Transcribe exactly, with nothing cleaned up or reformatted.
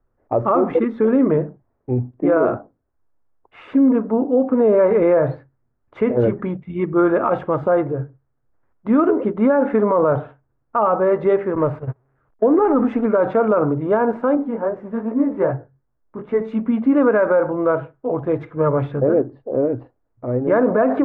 Aslında Abi bir şey söyleyeyim mi? Hı, Ya şimdi bu OpenAI eğer Evet. ChatGPT'yi böyle açmasaydı, diyorum ki diğer firmalar A, B, C firması onlar da bu şekilde açarlar mıydı? Yani sanki hani siz de dediniz ya bu ChatGPT ile beraber bunlar ortaya çıkmaya başladı. Evet. Evet. Aynen. Yani belki